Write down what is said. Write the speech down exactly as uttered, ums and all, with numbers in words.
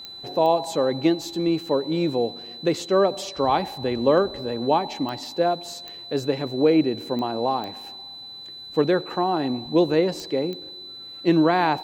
thoughts are against me for evil. They stir up strife, they lurk, they watch my steps as they have waited for my life. For their crime will they escape? In wrath